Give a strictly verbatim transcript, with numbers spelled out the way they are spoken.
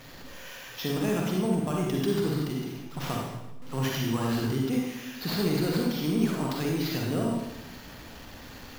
J'aimerais rapidement vous parler de d'autres O T T. Enfin, quand je dis oiseaux d'été, ce sont les oiseaux qui migrent entre l'hémisphère nord